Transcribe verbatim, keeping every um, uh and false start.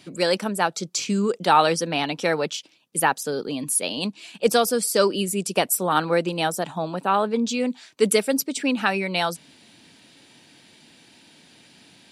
It really comes out to two dollars a manicure, which is absolutely insane. It's also so easy to get salon-worthy nails at home with Olive and June. The difference between how your nails